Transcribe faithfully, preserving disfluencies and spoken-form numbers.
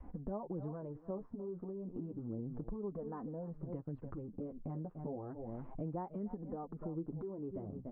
The belt was running so smoothly and evenly, the poodle did not notice the difference between it and the four, and got into the belt before we could do anything.